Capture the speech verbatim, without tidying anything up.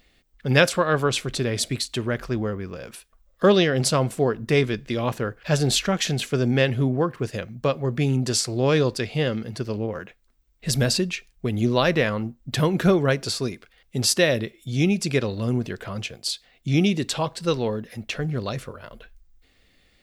And that's where our verse for today speaks directly where we live. Earlier in Psalm four, David, the author, has instructions for the men who worked with him, but were being disloyal to him and to the Lord. His message? When you lie down, don't go right to sleep. Instead, you need to get alone with your conscience. You need to talk to the Lord and turn your life around.